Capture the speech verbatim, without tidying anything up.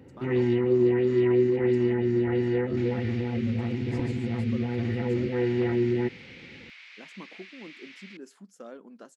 Lass mal gucken, und im Titel ist Futsal, und das